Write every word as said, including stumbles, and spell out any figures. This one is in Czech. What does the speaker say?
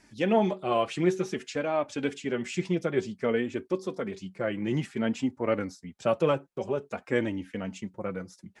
Jenom uh, všimli jste si včera, předevčírem všichni tady říkali, že to, co tady říkají, není finanční poradenství. Přátelé, tohle také není finanční poradenství.